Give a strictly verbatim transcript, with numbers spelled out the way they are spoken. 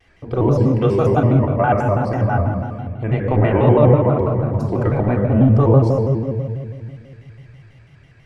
Otros incluso hasta mi papá de comer todo, porque come como todos.